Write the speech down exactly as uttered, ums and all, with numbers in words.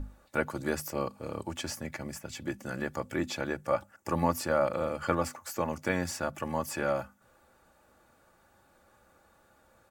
preko dvjesto uh, učesnika. Mislim da će biti jedna lijepa priča, lijepa promocija uh, hrvatskog stolnog tenisa, promocija